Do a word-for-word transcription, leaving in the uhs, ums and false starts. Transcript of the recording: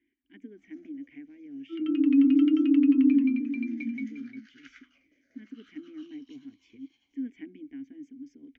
啊，这个产品的开发要谁来执行？哪一个专案团队来执行？那这个产品要卖多少钱？这个产品打算什么时候